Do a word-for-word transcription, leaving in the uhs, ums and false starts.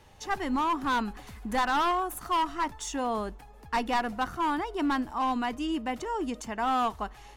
شب ما هم دراز خواهد شد. اگر به خانه من آمدی به جای چراغ،